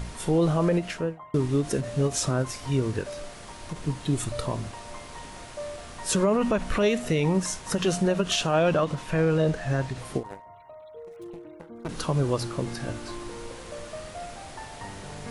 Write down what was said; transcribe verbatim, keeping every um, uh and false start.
Full how many treasures the woods and hillsides yielded. What would do for Tom? Surrounded by playthings such as never child out of fairyland had before. But Tommy was content.